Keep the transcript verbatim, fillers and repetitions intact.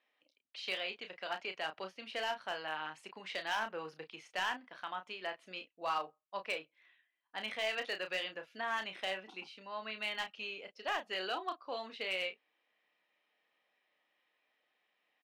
כשראיתי וקראתי את הפוסטים שלך על הסיכום שנה באוזבקיסטן, ככה אמרתי לעצמי, וואו, אוקיי, אני חייבת לדבר עם דפנה, אני חייבת לשמוע ממנה, כי את יודעת, זה לא מקום ש...